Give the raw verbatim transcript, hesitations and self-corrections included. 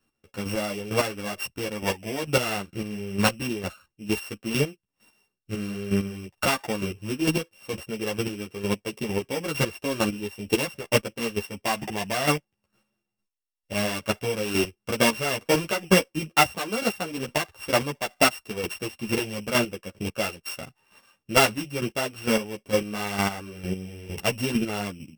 за январь две тысячи двадцать первого года мобильных дисциплин. Как он выглядит, собственно говоря, выглядит вот таким вот образом. Что нам здесь интересно, это прежде всего пабг Mobile, который продолжает, он как бы, и основной на самом деле пабг все равно подтаскивает с точки зрения бренда, как мне кажется. Да, видим также вот на отдельно